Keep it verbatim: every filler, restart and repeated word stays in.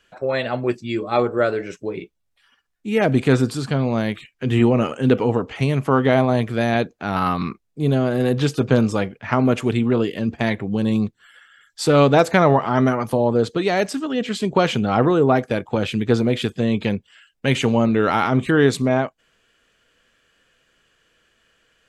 point, I'm with you. I would rather just wait. Yeah, because it's just kind of like, do you want to end up overpaying for a guy like that? Um, you know, and it just depends, like, how much would he really impact winning? So that's kind of where I'm at with all this. But yeah, it's a really interesting question, though. I really like that question because it makes you think and makes you wonder. I- I'm curious, Matt.